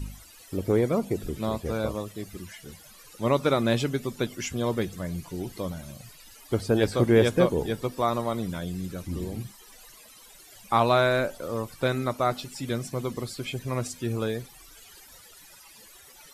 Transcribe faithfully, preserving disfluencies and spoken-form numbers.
No to je velký průšvih. No to jako. je velký průšvih. Ono teda ne, že by to teď už mělo být venku, to ne. To se neshoduje s tebou. Je to plánovaný na jiný datum. Hmm. Ale v ten natáčecí den jsme to prostě všechno nestihli.